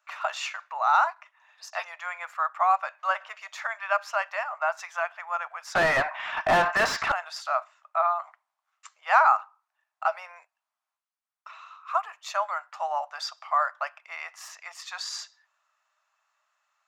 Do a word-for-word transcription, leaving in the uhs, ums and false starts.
Because you're black? And you're doing it for a profit. Like, if you turned it upside down, that's exactly what it would say. And, and this kind of stuff, um, yeah. I mean, how do children pull all this apart? Like, it's it's just,